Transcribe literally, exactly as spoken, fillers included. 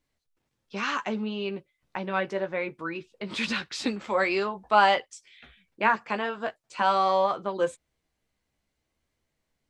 yeah, I mean, I know I did a very brief introduction for you, but yeah, kind of tell the listeners